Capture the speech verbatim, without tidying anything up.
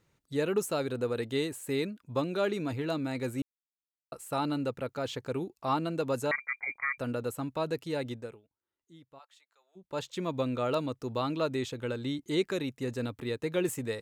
ಎರಡು ಸಾವಿರದವರೆಗೆ, ಸೇನ್ ಬಂಗಾಳಿ ಮಹಿಳಾ ಮ್ಯಾಗಜೀನ್ ಸಾನಂದ ಪ್ರಕಾಶಕರು ಆನಂದ ಬಜಾರ್ ತಂಡದ ಸಂಪಾದಕಿಯಾಗಿದ್ದರು, ಈ ಪಾಕ್ಷಿಕವು ಪಶ್ಚಿಮ ಬಂಗಾಳ ಮತ್ತು ಬಾಂಗ್ಲಾದೇಶಗಳಲ್ಲಿ ಏಕರೀತಿಯ ಜನಪ್ರಿಯತೆ ಗಳಿಸಿದೆ.